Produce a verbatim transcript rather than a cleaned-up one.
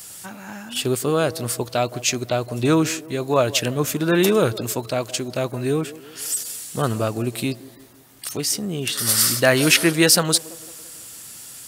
Chegou e falou, ué, tu não falou que tava contigo, tava com Deus? E agora? Tira meu filho dali, ué. Tu não falou que tava contigo, tava com Deus? Mano, um bagulho que foi sinistro, mano. E daí eu escrevi essa música.